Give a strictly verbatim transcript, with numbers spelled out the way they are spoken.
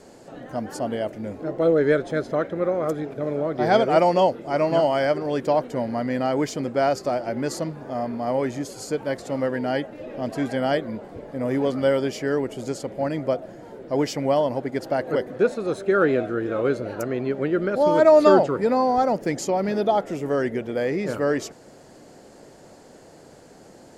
come Sunday afternoon. Now, by the way, have you had a chance to talk to him at all? How's he coming along? Do I haven't. I don't know. I don't know. Yeah. I haven't really talked to him. I mean, I wish him the best. I, I miss him. Um, I always used to sit next to him every night on Tuesday night, and you know he wasn't there this year, which was disappointing. But I wish him well and hope he gets back quick. But this is a scary injury, though, isn't it? I mean, you, when you're messing well, with I don't surgery. Know. You know, I don't think so. I mean, the doctors are very good today. He's yeah. very.